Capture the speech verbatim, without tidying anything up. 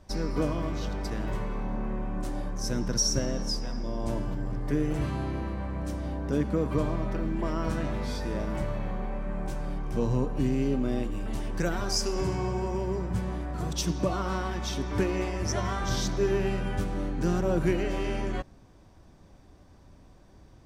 Цього життя, центр серця мого ти, той, кого тримаюсь я, твого імені красу хочу бачити завжди, дорогий.